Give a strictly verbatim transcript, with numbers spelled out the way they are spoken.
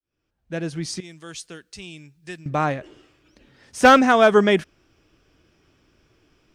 that, as we see in verse thirteen, didn't buy it. Some, however, made